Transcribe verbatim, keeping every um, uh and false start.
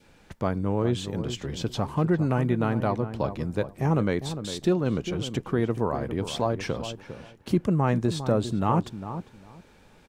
by Noise Industries. It's a one hundred ninety-nine dollar plugin that animates still images to create a variety of slideshows. Keep in mind this does not